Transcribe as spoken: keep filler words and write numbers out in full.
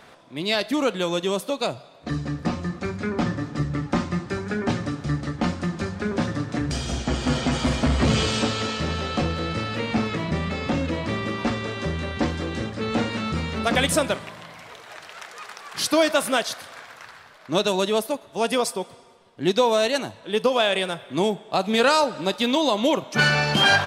Миниатюра для Владивостока? Так, Александр, что это значит? Ну, это Владивосток? Владивосток. Ледовая арена? Ледовая арена. Ну, адмирал натянул Амур.